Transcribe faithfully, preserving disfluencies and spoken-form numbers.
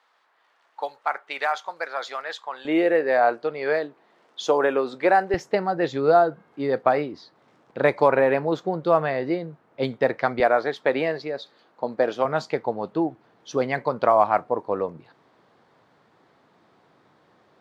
Compartirás conversaciones con líderes de alto nivel sobre los grandes temas de ciudad y de país. Recorreremos junto a Medellín e intercambiarás experiencias con personas que, como tú, sueñan con trabajar por Colombia.